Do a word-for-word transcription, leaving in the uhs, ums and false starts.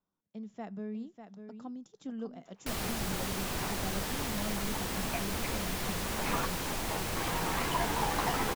In February, In February, a committee to look at attracting and developing more youth